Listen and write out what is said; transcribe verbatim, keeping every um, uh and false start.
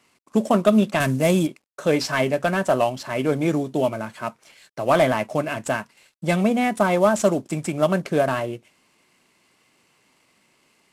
ทุกคนก็มีการได้เคยใช้แล้วก็น่าจะลองใช้โดยไม่รู้ตัวมาแล้วครับแต่ว่าหลายๆคนอาจจะยังไม่แน่ใจว่าสรุปจริงๆแล้วมันคืออะไร